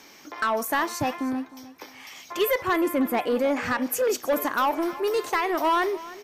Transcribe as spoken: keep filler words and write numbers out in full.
Außer Schecken. Diese Ponys sind sehr edel, haben ziemlich große Augen, mini kleine Ohren